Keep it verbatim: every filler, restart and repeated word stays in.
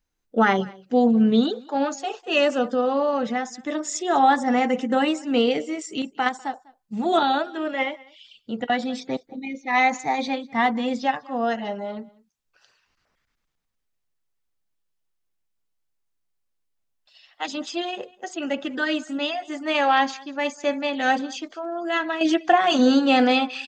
Uai, por mim, com certeza. Eu tô já super ansiosa, né? Daqui dois meses e passa voando, né? Então a gente tem que começar a se ajeitar desde agora, né? A gente, assim, daqui dois meses, né? Eu acho que vai ser melhor a gente ir para um lugar mais de prainha, né?